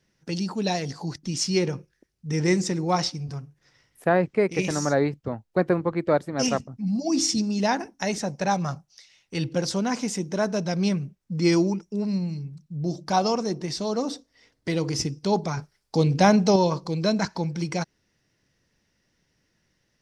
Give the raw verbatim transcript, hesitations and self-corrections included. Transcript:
película El Justiciero de Denzel Washington. ¿Sabes qué? Que ese no me la Es, he visto. Cuéntame un poquito a ver si me es atrapa. muy similar a esa trama. El personaje se trata también de un, un buscador de tesoros, pero que se topa con tantos, con tantas complicaciones